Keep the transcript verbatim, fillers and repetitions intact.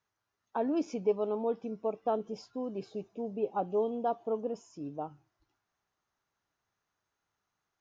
A lui si devono molti importanti studi sui tubi ad onda progressiva.